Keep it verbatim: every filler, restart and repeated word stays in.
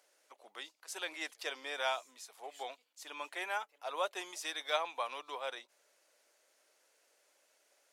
kubai kasalan ga yetcher mera misafo bon silman kaina alwata mi sai daga hamba no do hare